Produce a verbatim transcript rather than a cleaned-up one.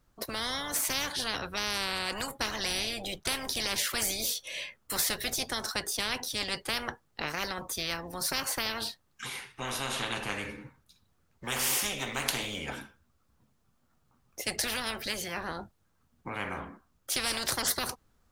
Serge va nous parler du thème qu'il a choisi pour ce petit entretien qui est le thème ralentir. Bonsoir Serge. Bonsoir chère Nathalie. Merci de m'accueillir. C'est toujours un plaisir. Hein. Vraiment. Tu vas nous transporter